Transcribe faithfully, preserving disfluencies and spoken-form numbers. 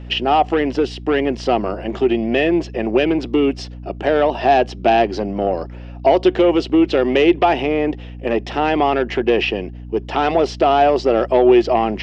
offerings this spring and summer, including men's and women's boots, apparel, hats, bags, and more. Altacovis boots are made by hand in a time-honored tradition with timeless styles that are always on